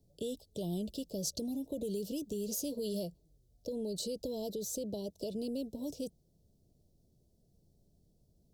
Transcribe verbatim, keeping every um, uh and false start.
एक क्लाइंट की कस्टमरों को डिलीवरी देर से हुई है तो मुझे तो आज उससे बात करने में बहुत ही